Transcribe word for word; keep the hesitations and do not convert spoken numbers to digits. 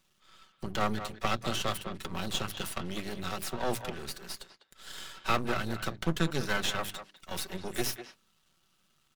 und damit die Partnerschaft und Gemeinschaft der Familie nahezu aufgelöst ist, haben wir eine kaputte Gesellschaft aus Egoisten.